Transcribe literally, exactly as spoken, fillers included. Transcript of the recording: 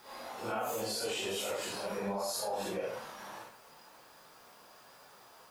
Not when associated structures have been lost altogether.